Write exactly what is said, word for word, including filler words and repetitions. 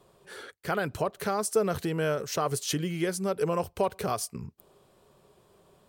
Kann ein Podcaster, nachdem er scharfes Chili gegessen hat, immer noch podcasten?